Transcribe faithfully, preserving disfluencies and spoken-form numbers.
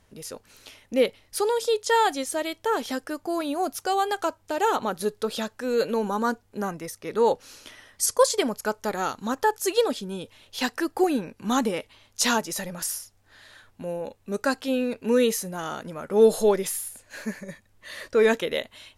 ですよ。でその日チャージされたひゃくコインを使わなかったら、まあ、ずっとひゃくのままなんですけど、少しでも使ったらまた次の日にひゃくコインまでチャージされます。もう無課金無イスナーには朗報ですというわけで、